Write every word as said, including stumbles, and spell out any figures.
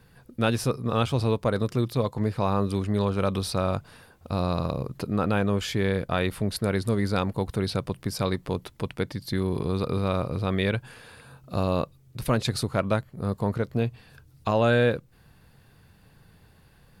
Našlo sa do pár jednotlivcov ako Michal Hanzuš, Miloš Radosa, Uh, na, najnovšie aj funkcionári z Nových Zámkov, ktorí sa podpísali pod, pod petíciu za, za, za mier. Uh, František Sucharda uh, konkrétne. Ale